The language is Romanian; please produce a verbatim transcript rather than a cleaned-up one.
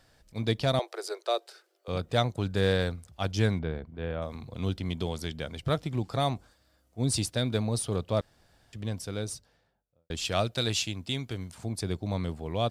unde chiar am prezentat uh, teancul de agende de, um, în ultimii douăzeci de ani. Deci, practic, lucram cu un sistem de măsurătoare și, bineînțeles, și altele și în timp, în funcție de cum am evoluat,